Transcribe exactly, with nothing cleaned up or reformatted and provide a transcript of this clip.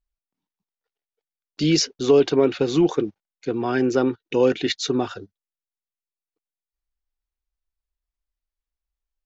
Dies sollte man versuchen, gemeinsam deutlich zu machen.